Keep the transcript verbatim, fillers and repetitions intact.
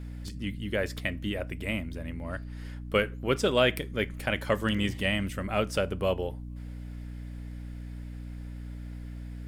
you, you guys can't be at the games anymore. But what's it like, like kind of covering these games from outside the bubble?